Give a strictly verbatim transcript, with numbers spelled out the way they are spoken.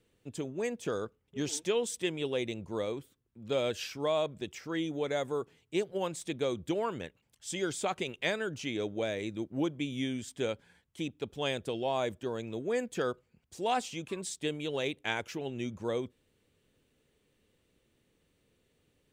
into winter, you're mm-hmm. still stimulating growth. The shrub, the tree, whatever, it wants to go dormant. So you're sucking energy away that would be used to keep the plant alive during the winter. Plus, you can stimulate actual new growth